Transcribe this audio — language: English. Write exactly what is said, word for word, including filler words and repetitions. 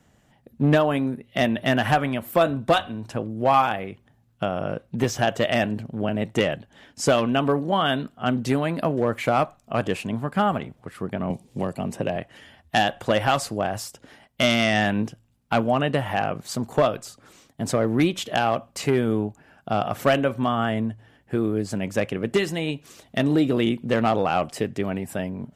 knowing and, and having a fun button to why uh, this had to end when it did. So number one, I'm doing a workshop auditioning for comedy, which we're going to work on today at Playhouse West, and I wanted to have some quotes. And so I reached out to uh, a friend of mine who is an executive at Disney, and legally they're not allowed to do anything